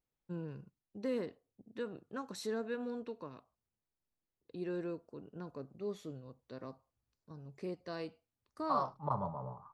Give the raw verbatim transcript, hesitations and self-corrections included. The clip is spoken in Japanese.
うん。で、で、なんか調べ物とか、いろいろこう、なんかどうすんのって言ったら、あの、携帯あ、か、まあまあまあま